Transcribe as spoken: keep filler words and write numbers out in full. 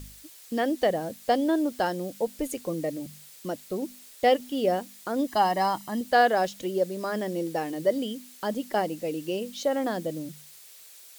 ನಂತರ ತನ್ನನ್ನು ತಾನು ಒಪ್ಪಿಸಿಕೊಂಡನು ಮತ್ತು ಟರ್ಕಿಯ ಅಂಕಾರಾ ಅಂತಾರಾಷ್ಟ್ರೀಯ ವಿಮಾನ ನಿಲ್ದಾಣದಲ್ಲಿ ಅಧಿಕಾರಿಗಳಿಗೆ ಶರಣಾದನು.